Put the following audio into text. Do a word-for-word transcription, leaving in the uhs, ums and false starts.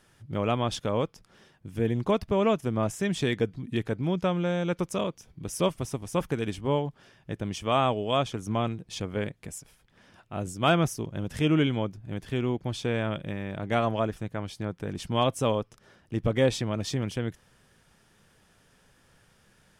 מעולם ההשקעות, ולנקוט פעולות ומעשים שיקדמו אותם לתוצאות. בסוף, בסוף, בסוף, כדי לשבור את המשוואה הארורה של זמן שווה כסף. אז מה הם עשו? הם התחילו ללמוד, הם התחילו, כמו שאגר אמרה לפני כמה שניות, לשמוע הרצאות, להיפגש עם אנשים, אנשי מקצוע.